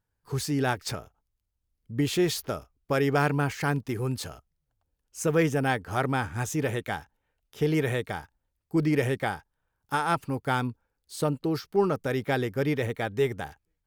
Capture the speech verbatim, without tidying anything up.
खुसी लाग्छ, विशेष त परिवारमा शान्ति हुन्छ, सबैजना घरमा हाँसिरहेका, खेलिरहेका, कुदिरहेका, आआफ्नो काम सन्तोषपूर्ण तरिकाले गरिरहेका देख्दा